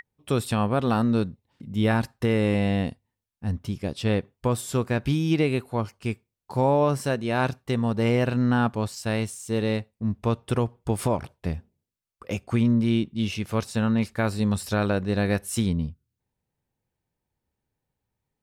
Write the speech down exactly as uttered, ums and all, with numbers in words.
Stiamo parlando di arte antica, cioè posso capire che qualche cosa di arte moderna possa essere un po' troppo forte e quindi dici forse non è il caso di mostrarla a dei ragazzini.